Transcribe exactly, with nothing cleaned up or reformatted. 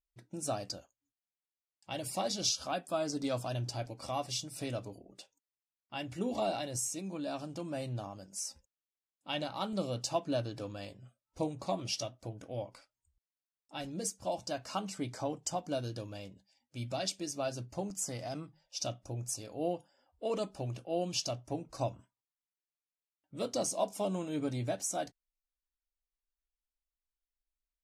Seite. Eine falsche Schreibweise, die auf einem typografischen Fehler beruht. Ein Plural eines singulären Domainnamens. Eine andere Top-Level-Domain, .com statt .org. Ein Missbrauch der Country-Code Top-Level-Domain, wie beispielsweise .cm statt .co oder .om statt .com. Wird das Opfer nun über die Website